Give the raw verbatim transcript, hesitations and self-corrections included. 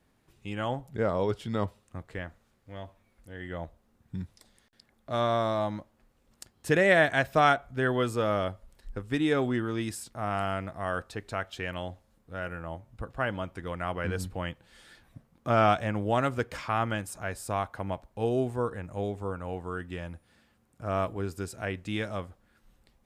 You know? Yeah, I'll let you know. Okay. Well, there you go. Hmm. Um, today I, I thought there was a, a video we released on our TikTok channel. I don't know, probably a month ago now by mm-hmm. this point. Uh, and one of the comments I saw come up over and over and over again uh, was this idea of